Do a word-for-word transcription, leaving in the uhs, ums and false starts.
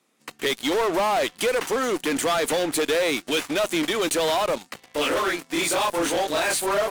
Pick your ride, get approved, and drive home today with nothing due until autumn. But hurry, these offers won't last forever.